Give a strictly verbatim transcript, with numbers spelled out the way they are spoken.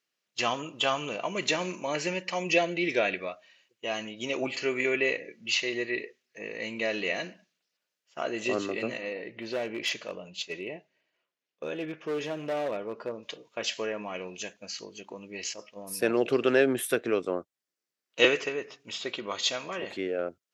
Cam, camlı ama cam malzeme tam cam değil galiba. Yani yine ultraviyole bir şeyleri e, engelleyen sadece Anladım. e, güzel bir ışık alan içeriye. Öyle bir projem daha var. Bakalım to- kaç paraya mal olacak, nasıl olacak onu bir hesaplamam Senin lazım. oturduğun ev müstakil o zaman. Evet evet, müstakil bahçem var ya. Çok iyi ya.